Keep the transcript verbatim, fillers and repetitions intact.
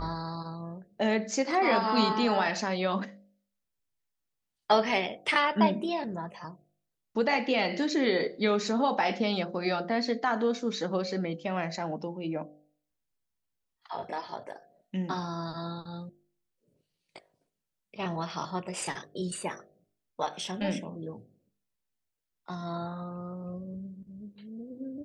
啊呃，其他人不一定晚上用。，OK，它带嗯，电吗？它不带电，就是有时候白天也会用，但是大多数时候是每天晚上我都会用。好的，好的，嗯嗯，让我好好的想一想，晚上的时嗯。候用，嗯。